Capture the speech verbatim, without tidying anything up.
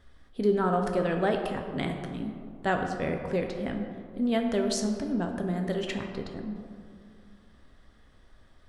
He did not altogether like Captain Anthony. That was very clear to him, and yet there was something about the man that attracted him.